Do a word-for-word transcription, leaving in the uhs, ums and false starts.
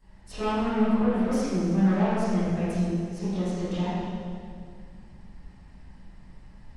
Strong on your court of listening when a rattlesnake bites you, suggested Jack.